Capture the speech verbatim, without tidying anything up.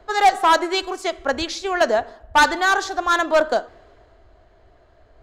സാധ്യതയെക്കുറിച്ച് പ്രതീക്ഷയുള്ളത് പതിനാറ് ശതമാനം പേർക്ക്.